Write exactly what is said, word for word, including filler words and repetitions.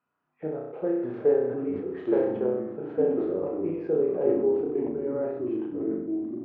In a plate-fed heat exchanger, the fins are easily able to be rearranged.